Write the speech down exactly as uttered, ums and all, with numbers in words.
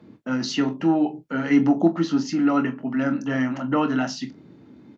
euh, surtout euh, et beaucoup plus aussi lors des problèmes, de, lors de la